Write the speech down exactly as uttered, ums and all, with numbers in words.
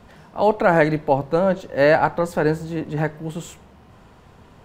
A outra regra importante é a transferência de, de recursos